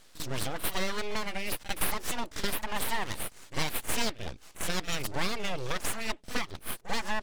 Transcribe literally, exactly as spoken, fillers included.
Results and amenities for exceptional customer service. That's Champion. Champion's brand new luxury appointments. Level